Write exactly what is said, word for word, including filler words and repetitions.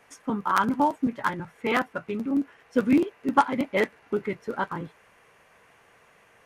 ist vom Bahnhof mit einer Fährverbindung sowie über eine Elbbrücke zu erreichen.